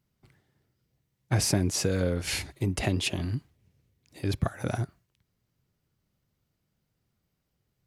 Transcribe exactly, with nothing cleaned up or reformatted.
a sense of intention is part of that.